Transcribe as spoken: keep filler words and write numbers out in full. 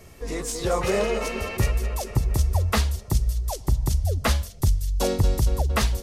It's your rhythm.